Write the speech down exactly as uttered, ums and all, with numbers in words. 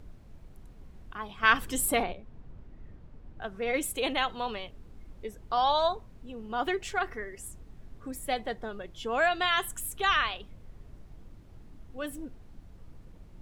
I have to say, a very standout moment is all you mother truckers who said that the Majora Mask sky was